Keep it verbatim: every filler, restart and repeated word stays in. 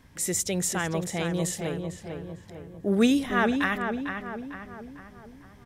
existing simultaneously. We have ac-